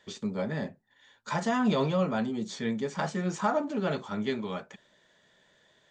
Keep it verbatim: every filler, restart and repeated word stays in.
순간에 가장 영향을 많이 미치는 게 사실은 사람들 간의 관계인 것 같아.